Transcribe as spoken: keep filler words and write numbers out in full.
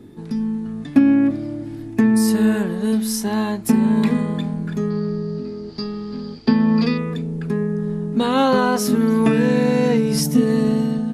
Turn it upside down. My life's been wasted.